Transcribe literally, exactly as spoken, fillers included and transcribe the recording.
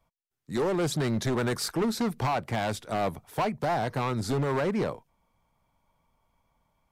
You're listening to an exclusive podcast of Fight Back on Zoomer Radio.